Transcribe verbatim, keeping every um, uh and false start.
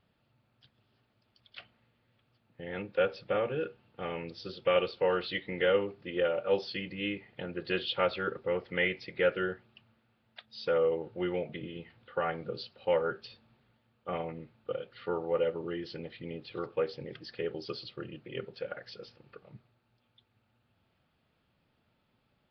And that's about it. Um, this is about as far as you can go. The uh, L C D and the digitizer are both made together, so we won't be prying those apart. Um, but for whatever reason, if you need to replace any of these cables, this is where you'd be able to access them from.